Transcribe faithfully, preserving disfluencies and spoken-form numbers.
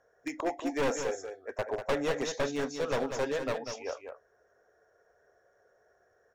Biko kidea zen, eta konpainiak Espainian zen laguntzaile nagusia.